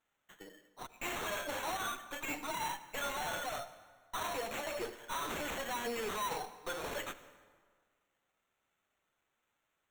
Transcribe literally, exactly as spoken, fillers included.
I'm sixty-nine years old, but